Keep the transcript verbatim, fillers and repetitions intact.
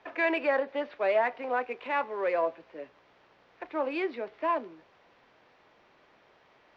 I'm going to get it this way, acting like a cavalry officer. After all, he is your son.